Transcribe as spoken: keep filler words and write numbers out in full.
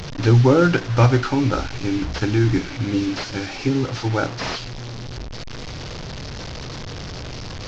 The word Bavikonda in Telugu means a hill of wealth.